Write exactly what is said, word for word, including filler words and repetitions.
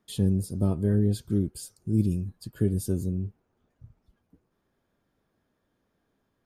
about various groups, leading to criticism.